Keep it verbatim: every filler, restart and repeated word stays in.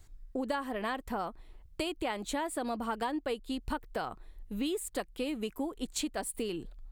उदाहरणार्थ, ते त्यांच्या समभागांपैकी फक्त वीस टक्के विकू इच्छित असतील.